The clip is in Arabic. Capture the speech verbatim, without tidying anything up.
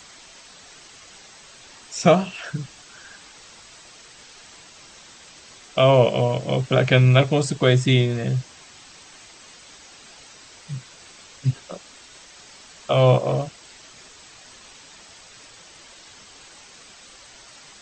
صح. اه اه اه لا كان ألف ونص كويسين يعني. اه اه